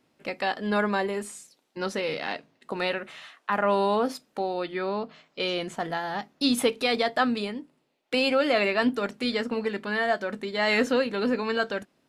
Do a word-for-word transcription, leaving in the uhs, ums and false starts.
que acá normal es, no sé, a- comer arroz, pollo, eh, ensalada. Y sé que allá también, pero le agregan tortillas, como que le ponen a la tortilla eso y luego se comen la tortilla.